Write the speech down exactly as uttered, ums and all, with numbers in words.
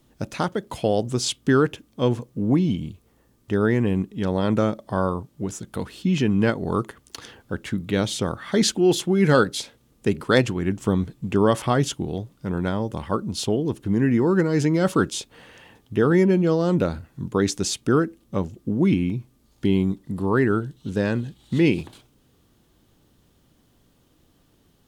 a topic called the spirit of we. Darian and Yolanda are with the Cohesion Network. Our two guests are high school sweethearts. They graduated from Duruff High School and are now the heart and soul of community organizing efforts. Darian and Yolanda embrace the spirit of we being greater than me.